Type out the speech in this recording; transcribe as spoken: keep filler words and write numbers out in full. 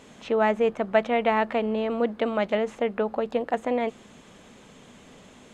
cewa zai tabbatar da hakan ne muddin Majalisar Dokokin ƙasar nan